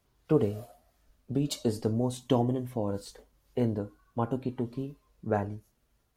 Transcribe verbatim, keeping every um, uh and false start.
Today, beech is the most dominant forest in the Matukituki Valley.